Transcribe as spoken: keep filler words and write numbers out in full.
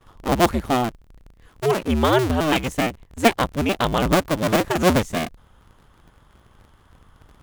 অৱশেষত মোৰ ইমান ভাল লাগিছে যে আপুনি আমাৰ ঘৰত ক'বলৈ সাজু হৈছে